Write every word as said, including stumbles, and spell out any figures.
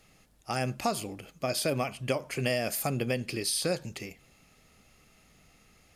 I am puzzled by so much doctrinaire fundamentalist certainty.